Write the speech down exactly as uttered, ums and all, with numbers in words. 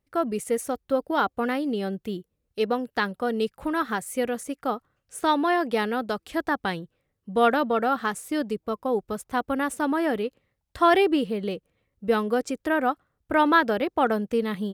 ଏକ ବିଶେଷତ୍ୱକୁ ଆପଣାଇ ନିଅନ୍ତି ଏବଂ ତାଙ୍କ ନିଖୁଣ ହାସ୍ୟରସିକ ସମୟଜ୍ଞାନ ଦକ୍ଷତା ପାଇଁ ବଡ଼ ବଡ଼ ହାସ୍ୟୋଦ୍ଦୀପକ ଉପସ୍ଥାପନା ସମୟରେ ଥରେ ବି ହେଲେ ବ୍ୟଙ୍ଗଚିତ୍ରର ପ୍ରମାଦରେ ପଡ଼ନ୍ତି ନାହିଁ ।